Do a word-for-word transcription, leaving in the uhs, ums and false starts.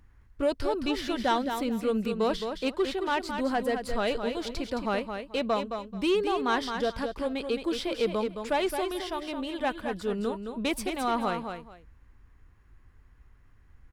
প্রথম বিশ্ব down syndrome দিবস একুশে মার্চ দুহাজার ছয়ে অনুষ্ঠিত হয় এবং দিন ও মাস যথাক্রমে একুশে এবং ট্রাইসোমির সঙ্গে মিল রাখার জন্য বেছে নেওয়া হয়।